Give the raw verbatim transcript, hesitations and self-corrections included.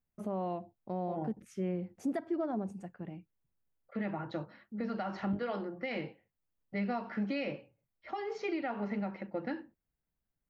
그래서 어, 어, 그치. 진짜 피곤하면 진짜 그래. 그래, 맞아. 그래서 나 잠들었는데 내가 그게 현실이라고 생각했거든?